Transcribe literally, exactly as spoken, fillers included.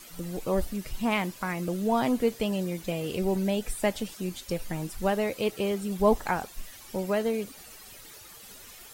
or if you can find the one good thing in your day, it will make such a huge difference. Whether it is you woke up, or whether